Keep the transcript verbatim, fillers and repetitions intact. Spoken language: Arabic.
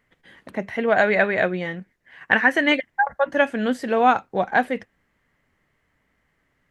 كانت حلوة قوي قوي قوي يعني. انا حاسة ان هي جت فترة في النص اللي هو وقفت.